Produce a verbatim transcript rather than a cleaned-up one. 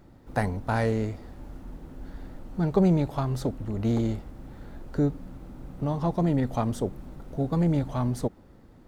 แต่งไปมันก็ไม่มีความสุขอยู่ดีคือน้องเขาก็ไม่มีความสุขครูก็ไม่มีความสุข